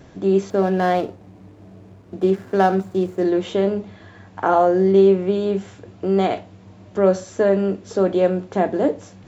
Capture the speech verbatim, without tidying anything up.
Disonide Difflam C solution, Aleve naproxen sodium tablets.